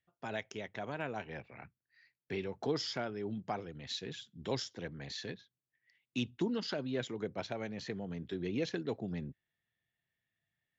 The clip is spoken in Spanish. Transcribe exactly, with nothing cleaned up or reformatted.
para que acabara la guerra, pero cosa de un par de meses, dos, tres meses, y tú no sabías lo que pasaba en ese momento y veías el documento